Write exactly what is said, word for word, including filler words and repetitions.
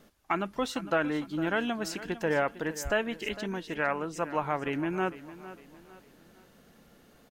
Она просит далее Генерального секретаря представить эти материалы заблаговременно